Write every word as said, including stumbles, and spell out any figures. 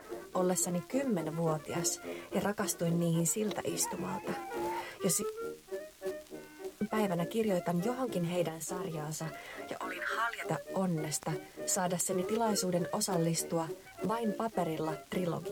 ollessani kymmenvuotias ja rakastuin niihin siltaistumalta. Jos päivänä kirjoitan johonkin heidän sarjaansa ja olin haljeta onnesta saadessani tilaisuuden osallistua vain paperilla trilogiaan.